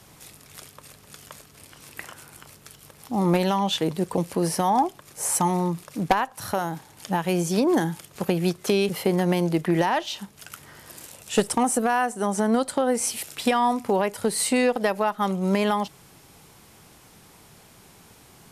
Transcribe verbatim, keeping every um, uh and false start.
On mélange les deux composants sans battre la résine pour éviter le phénomène de bullage. Je transvase dans un autre récipient pour être sûr d'avoir un mélange.